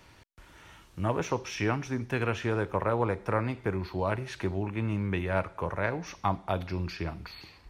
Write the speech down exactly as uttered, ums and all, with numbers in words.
Noves opcions d'integració de correu electrònic per usuaris que vulguin enviar correus amb adjuncions.